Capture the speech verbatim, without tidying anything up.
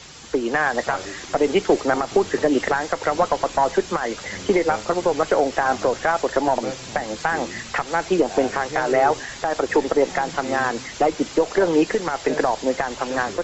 ปีหน้านะครับประเด็นที่ถูกนำมาพูดถึงกันอีกครั้งก็เพราะว่ากกต.ชุดใหม่ที่ได้รับพระบรมราชโองการโปรดเกล้าโปรดกระหม่อมแต่งตั้งทำหน้าที่อย่างเป็นทางการแล้วได้ประชุมเตรียมการทำงานและหยิบยกเรื่องนี้ขึ้นมาเป็นกรอบในการทำงาน